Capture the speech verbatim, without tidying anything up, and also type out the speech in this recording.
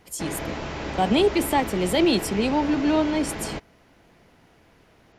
артисты. Родные писатели заметили его влюбленность